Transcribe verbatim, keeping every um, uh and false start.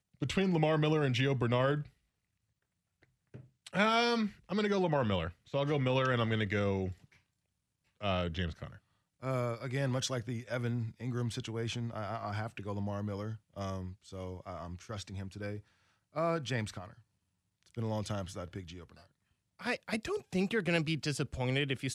Between Lamar Miller and Gio Bernard, um, I'm going to go Lamar Miller. So I'll go Miller, and I'm going to go uh, James Conner. Uh, again, much like the Evan Ingram situation, I, I have to go Lamar Miller. Um, so I, I'm trusting him today. Uh, James Conner. It's been a long time since I'd picked Gio Bernard. I, I don't think you're going to be disappointed if you